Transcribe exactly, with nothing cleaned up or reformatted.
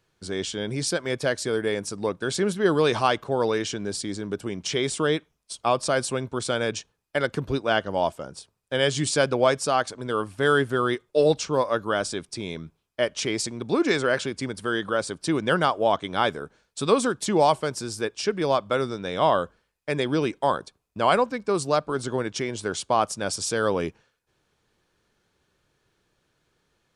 And he sent me a text the other day and said, look, there seems to be a really high correlation this season between chase rate, outside swing percentage, and a complete lack of offense. And as you said, the White Sox, I mean, they're a very, very ultra aggressive team at chasing. The Blue Jays are actually a team that's very aggressive too, and they're not walking either. So those are two offenses that should be a lot better than they are, and they really aren't. Now, I don't think those Leopards are going to change their spots necessarily.